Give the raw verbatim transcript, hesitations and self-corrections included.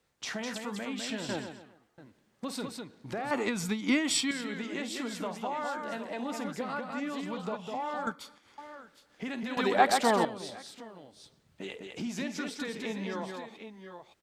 Transformation. Listen, listen, that is the issue. The issue is the heart. And, and listen, God deals with the heart. He didn't deal with the externals. He's interested in your heart.